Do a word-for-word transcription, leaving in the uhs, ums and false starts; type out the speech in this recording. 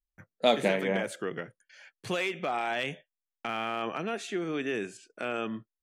Okay, it's yeah. Bad Squirrel guy. Played by, um, I'm not sure who it is. Um,